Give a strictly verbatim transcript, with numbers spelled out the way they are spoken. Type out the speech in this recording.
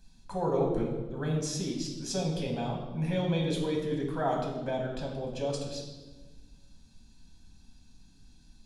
Court opened, the rain ceased, the sun came out, and Hale made his way through the crowd to the battered Temple of Justice.